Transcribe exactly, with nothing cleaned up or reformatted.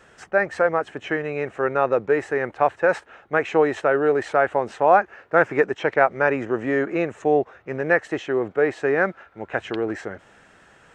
Thanks so much for tuning in for another B C M Tough Test. Make sure you stay really safe on site. Don't forget to check out Matty's review in full in the next issue of B C M, and we'll catch you really soon.